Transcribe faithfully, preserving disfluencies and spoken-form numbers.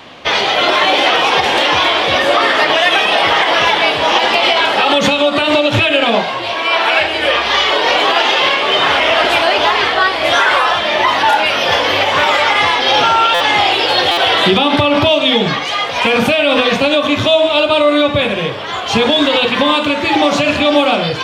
Vamos agotando el género. Y van para el podium. Tercero del Estadio Gijón, Álvaro Río Pedre. Segundo del Gijón Atletismo, Sergio Morales.